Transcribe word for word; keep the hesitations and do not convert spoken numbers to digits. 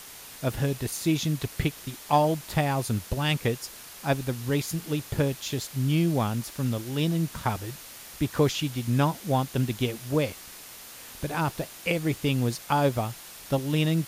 of her decision to pick the old towels and blankets over the recently purchased new ones from the linen cupboard because she did not want them to get wet. But after everything was over, the linen